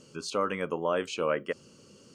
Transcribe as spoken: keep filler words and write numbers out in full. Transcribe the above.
the starting of the live show, I guess